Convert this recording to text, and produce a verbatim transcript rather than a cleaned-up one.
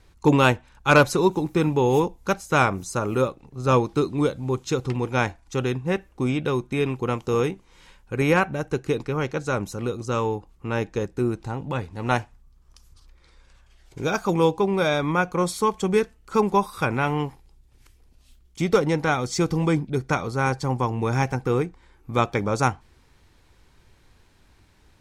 Cùng ngày, Ả Rập Xê Út cũng tuyên bố cắt giảm sản lượng dầu tự nguyện một triệu thùng một ngày cho đến hết quý đầu tiên của năm tới. Riyadh đã thực hiện kế hoạch cắt giảm sản lượng dầu này kể từ tháng bảy năm nay. Gã khổng lồ công nghệ Microsoft cho biết không có khả năng trí tuệ nhân tạo siêu thông minh được tạo ra trong vòng mười hai tháng tới và cảnh báo rằng